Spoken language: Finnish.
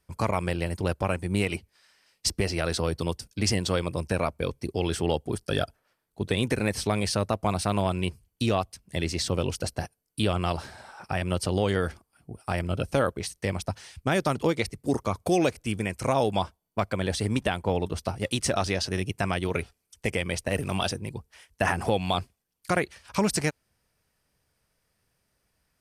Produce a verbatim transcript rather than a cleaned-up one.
on karamellia, niin tulee parempi mieli. Spesialisoitunut lisensoimaton terapeutti Olli Sulopuisto. Ja kuten internet-slangissa on tapana sanoa, niin I A T, eli siis sovellus tästä I A N A L, I am not a lawyer, I am not a therapist teemasta. Mä aiotaan nyt oikeasti purkaa kollektiivinen trauma, vaikka meillä ei ole siihen mitään koulutusta. Ja itse asiassa tietenkin tämä juuri tekee meistä erinomaiset niin kuin tähän hommaan. Kari, haluaisitko kertoa?